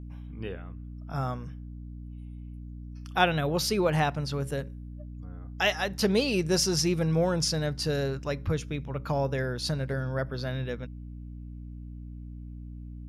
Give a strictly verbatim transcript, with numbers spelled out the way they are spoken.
Yeah. Um, I don't know. We'll see what happens with it. I, I, to me, this is even more incentive to like push people to call their senator and representative and